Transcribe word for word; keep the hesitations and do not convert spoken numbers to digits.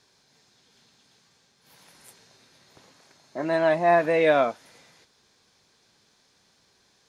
And then I have a uh,